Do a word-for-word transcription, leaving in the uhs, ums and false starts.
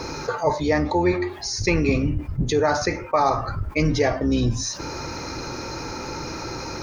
of Yankovic singing Jurassic Park in Japanese.